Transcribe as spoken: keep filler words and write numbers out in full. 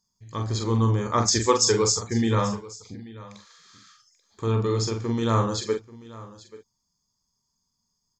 Anche secondo me, anzi forse costa più Milano. Potrebbe costare più Milano, si fa-